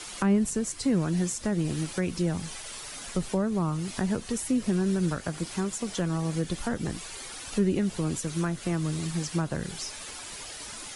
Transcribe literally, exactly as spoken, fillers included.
I insist too on his studying a great deal. Before long, I hope to see him a member of the Council General of the Department, through the influence of my family and his mother's.